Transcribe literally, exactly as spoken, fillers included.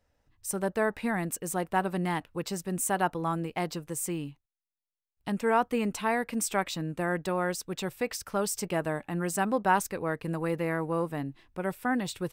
so that their appearance is like that of a net which has been set up along the edge of the sea. And throughout the entire construction there are doors which are fixed close together and resemble basketwork in the way they are woven, but are furnished with